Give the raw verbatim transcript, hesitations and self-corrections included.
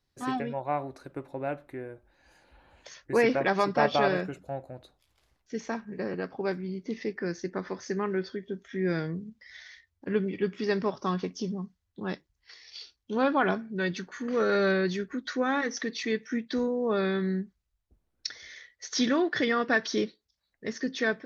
C'est Ah oui. tellement rare ou très peu probable que que c'est Ouais, pas c'est pas un l'avantage, paramètre heu, que je prends en compte. c'est ça, la la probabilité fait que c'est pas forcément le truc le plus, hem, le mieux le plus important effectivement. Ouais. Ouais, voilà. Bah, du coup, heu, du coup, toi, est-ce que tu es plutôt, hem, stylo ou crayon à papier? Est-ce que tu as